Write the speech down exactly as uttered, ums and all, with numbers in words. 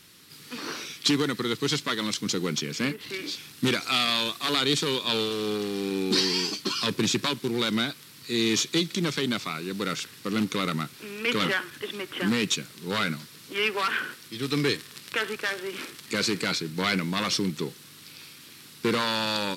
Sí, bueno, però després es paguen les conseqüències, eh? Sí, sí. Mira, a l'Ares el, el, el principal problema és... Ell quina feina fa? Ja veuràs, parlem clarament. Metge, Clar. és metge. Metge, bueno. Jo igual. I tu també? Quasi, quasi. Quasi, quasi. Bueno, mal assumpto. Però